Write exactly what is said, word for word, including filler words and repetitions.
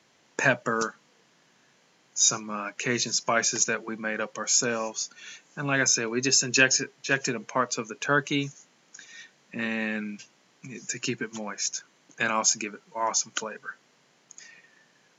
pepper, some uh, Cajun spices that we made up ourselves. And like I said, we just injected, injected in parts of the turkey and to keep it moist and also give it awesome flavor.